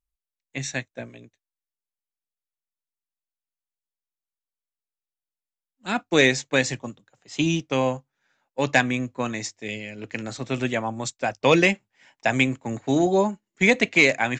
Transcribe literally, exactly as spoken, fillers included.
Exactamente. Ah, pues puede ser con tu cafecito o también con este, lo que nosotros lo llamamos atole, también con jugo. Fíjate que a mi